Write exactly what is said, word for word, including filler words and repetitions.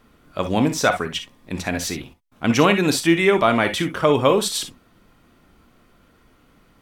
of women's suffrage in Tennessee. I'm joined in the studio by my two co-hosts.